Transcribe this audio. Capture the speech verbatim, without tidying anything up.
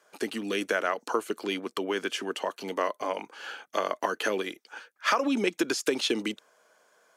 I think you laid that out perfectly with the way that you were talking about um, uh, R. Kelly. How do we make the distinction between